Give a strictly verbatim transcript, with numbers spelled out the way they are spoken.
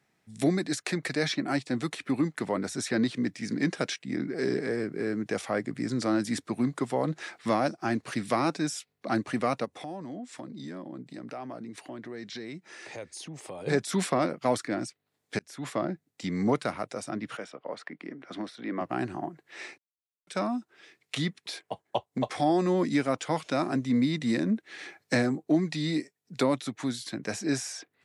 womit ist Kim Kardashian eigentlich denn wirklich berühmt geworden? Das ist ja nicht mit diesem InTouch-Stil äh, äh, der Fall gewesen, sondern sie ist berühmt geworden, weil ein privates ein privater Porno von ihr und ihrem damaligen Freund Ray J. Per Zufall. Per Zufall rausgegangen ist. Per Zufall. Die Mutter hat das an die Presse rausgegeben. Das musst du dir mal reinhauen. Die Mutter gibt ein Porno ihrer Tochter an die Medien, ähm, um die dort zu positionieren. Das ist